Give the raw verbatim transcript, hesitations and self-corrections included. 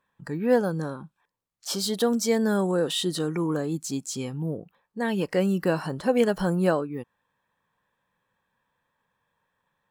个月了呢。其实中间呢，我有试着录了一集节目，那也跟一个很特别的朋友远。